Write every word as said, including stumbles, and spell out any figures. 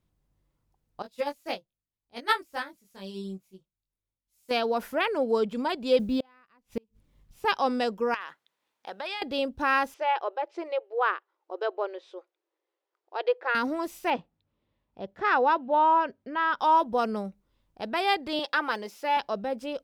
Ɔkyerɛ sɛ, ɛnam saa nsesaeɛ yi nti, sɛ wɔfrɛ no wɔ dwumadie biara ase sɛ ɔmmɛgorɔ a, ɛbɛyɛ den paa sɛ ɔbɛte ne bo a ɔbɛbɔ no so. Ɔde kaa ho sɛ, ɛka a wabɔ na ɔrebɔ no, ɛbɛyɛ den ama no sɛ ɔbɛgye